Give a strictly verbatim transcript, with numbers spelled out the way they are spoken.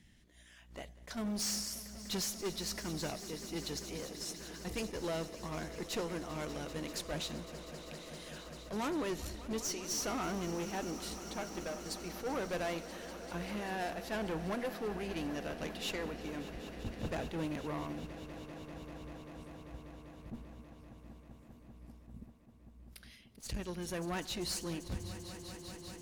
that comes, just it just comes up, it, it just is. I think that love are, or children are love and expression. Along with Mitzi's song, and we hadn't talked about this before, but I, I, ha- I found a wonderful reading that I'd like to share with you about doing it wrong. It's titled, As I Watch You Sleep.